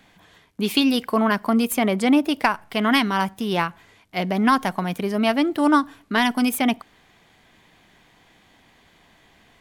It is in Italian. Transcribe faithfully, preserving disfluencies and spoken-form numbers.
di figli con una condizione genetica che non è malattia, è ben nota come trisomia ventuno, ma è una condizione